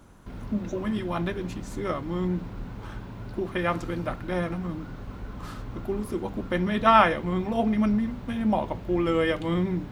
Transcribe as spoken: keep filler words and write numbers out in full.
กูคงไม่มีวันได้เป็นผีเสื้อมึงกูพยายามจะเป็นดักแด้นะมึงแต่กูรู้สึกว่ากูเป็นไม่ได้อะมึงโลกนี้มันไม่ไม่เหมาะกับกูเลยอะมึง